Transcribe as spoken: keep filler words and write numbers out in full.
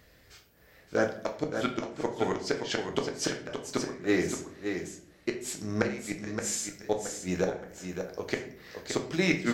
that is is it's made of vida. Okay, okay. So please.